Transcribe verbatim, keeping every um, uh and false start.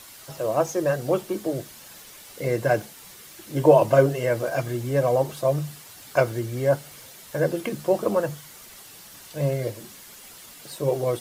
So I say, man, most people uh, did. You got a bounty every, every year, a lump sum every year, and it was good pocket money. Uh, so it was.